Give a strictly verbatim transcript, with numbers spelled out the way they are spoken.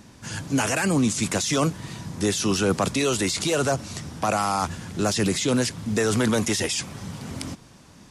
Una gran unificación de sus eh, partidos de izquierda para las elecciones de dos mil veintiséis.